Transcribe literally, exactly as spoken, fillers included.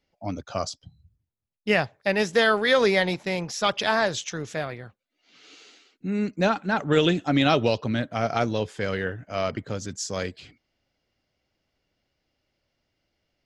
on the cusp. Yeah. And is there really anything such as true failure? Mm, not, not really. I mean, I welcome it. I, I love failure uh, because it's like,